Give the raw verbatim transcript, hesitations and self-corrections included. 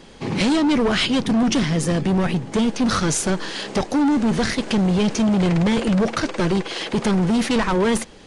هي مروحية مجهزة بمعدات خاصة تقوم بضخ كميات من الماء المقطر لتنظيف العوازل